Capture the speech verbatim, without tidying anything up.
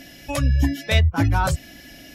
un petakas.